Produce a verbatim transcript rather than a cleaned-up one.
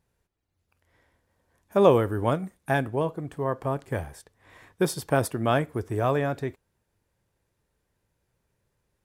Hello everyone, and welcome to our podcast. This is Pastor Mike with the Aliante